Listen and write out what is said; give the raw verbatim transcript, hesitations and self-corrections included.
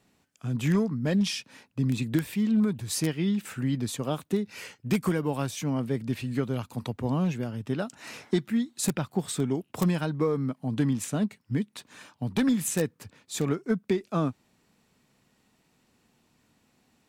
Un duo, Mensch, des musiques de films, de séries, fluides sur Arte, des collaborations avec des figures de l'art contemporain, je vais arrêter là. Et puis, ce parcours solo, premier album en deux mille cinq, Mut, en deux mille sept, sur le E P un,